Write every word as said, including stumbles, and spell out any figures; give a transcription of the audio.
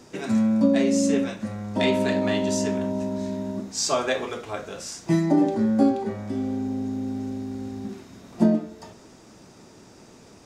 A seven, A flat major seventh. So that will look like this.